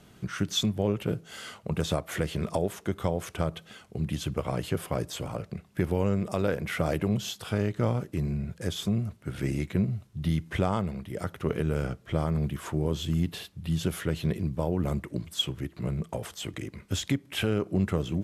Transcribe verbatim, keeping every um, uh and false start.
schützen wollte und deshalb Flächen aufgekauft hat, um diese Bereiche freizuhalten. Wir wollen alle Entscheidungsträger in Essen bewegen, die Planung, die aktuelle Planung, die vorsieht, diese Flächen in Bauland umzuwidmen, aufzugeben. Es gibt äh, Untersuchungen,